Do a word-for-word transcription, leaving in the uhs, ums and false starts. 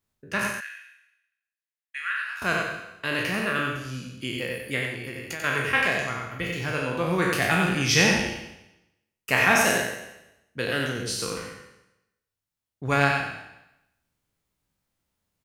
تخ بمعنى آخر أنا كان عم بي يعني كان عم ينحكى عم بيحكي هذا الموضوع هو كأمر إيجابي كحسن بالأندرويد ستور و